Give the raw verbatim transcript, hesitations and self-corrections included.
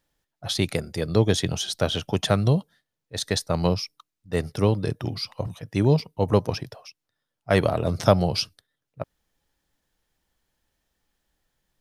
Así que entiendo que si nos estás escuchando es que estamos dentro de tus objetivos o propósitos. Ahí va, lanzamos